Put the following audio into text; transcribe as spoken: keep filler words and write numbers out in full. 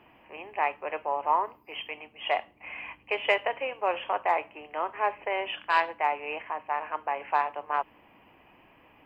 تو این رگبار باران پیش بینی میشه که شدت این بارش‌ها در گیلان هستش. قطع دریای خزر هم برای فردا مب...